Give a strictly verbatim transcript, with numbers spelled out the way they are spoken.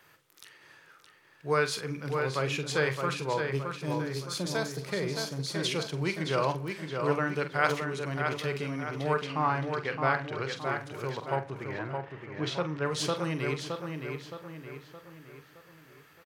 was, and, and was I should say, first of all, since that's the case, and since just a week ago, we learned that Pastor was going to be taking more time to get back to us, to fill the pulpit again, we suddenly, there was suddenly a need, suddenly a need, suddenly a need, suddenly a need.